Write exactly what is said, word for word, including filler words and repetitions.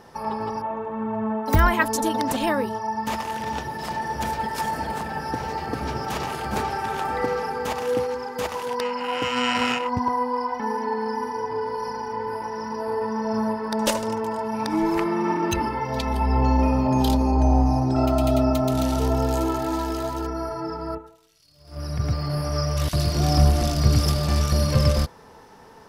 Now I have to take them to Harry.